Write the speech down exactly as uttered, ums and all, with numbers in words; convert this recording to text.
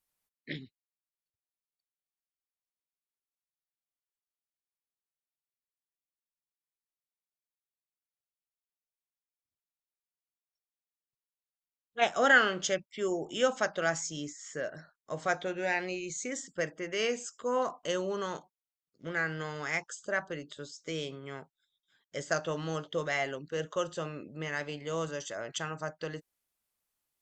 Eh, ora non c'è più. Io ho fatto la S I S, ho fatto due anni di S I S per tedesco e uno, un anno extra per il sostegno. È stato molto bello, un percorso m- meraviglioso, ci ci hanno fatto